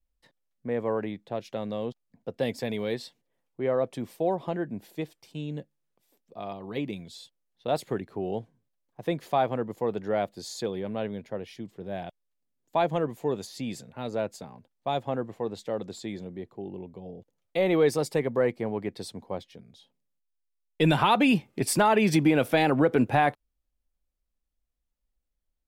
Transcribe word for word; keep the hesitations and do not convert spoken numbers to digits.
May have already touched on those, but thanks anyways. We are up to four hundred fifteen uh, ratings, so that's pretty cool. I think five hundred before the draft is silly. I'm not even going to try to shoot for that. five hundred before the season. How does that sound? five hundred before the start of the season would be a cool little goal. Anyways, let's take a break and we'll get to some questions. In the hobby, it's not easy being a fan of ripping pack.